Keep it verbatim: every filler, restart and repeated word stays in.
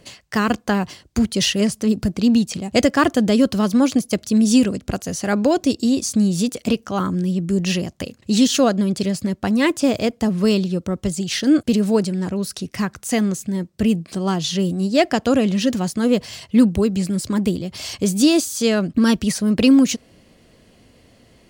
карта путешествий потребителя. Эта карта дает возможность оптимизировать процесс работы и снизить рекламные бюджеты. Еще одно интересное понятие – это value proposition. Переводим на русский как ценностное предложение, которое лежит в основе любой бизнес-модели. Здесь мы описываем преимущества